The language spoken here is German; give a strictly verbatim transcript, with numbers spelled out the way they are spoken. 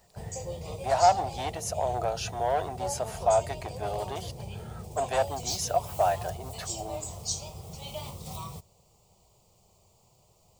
Wir haben jedes Engagement in dieser Frage gewürdigt und werden dies auch weiterhin tun.